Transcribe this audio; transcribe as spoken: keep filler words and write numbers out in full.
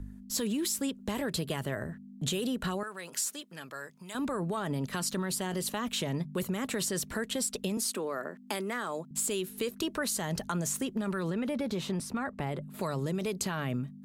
so you sleep better together. J D Power ranks Sleep Number number one in customer satisfaction with mattresses purchased in-store. And now, save fifty percent on the Sleep Number Limited Edition Smart Bed for a limited time.